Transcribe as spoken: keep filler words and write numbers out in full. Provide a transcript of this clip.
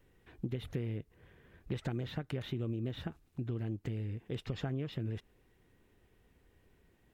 de, este, de esta mesa que ha sido mi mesa durante estos años en el